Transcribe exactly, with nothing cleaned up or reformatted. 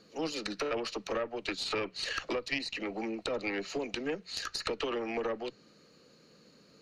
нужно для того, чтобы поработать с латвийскими гуманитарными фондами, с которыми мы работаем.